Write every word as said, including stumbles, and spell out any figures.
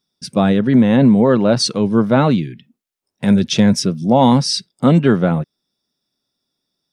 is by every man more or less overvalued, and the chance of loss undervalued.